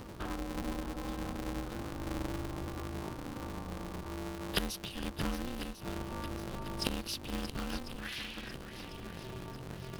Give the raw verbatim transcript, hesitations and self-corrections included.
Inspirez par le nez et expirez par la bouche.